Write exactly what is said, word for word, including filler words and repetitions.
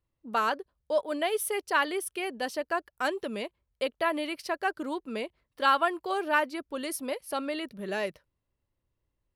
बाद ओ उन्नैस सए चालिस के दशकक अन्तमे एकटा निरीक्षकक रूपमे त्रावणकोर राज्य पुलिसमे सम्मिलित भेलथि।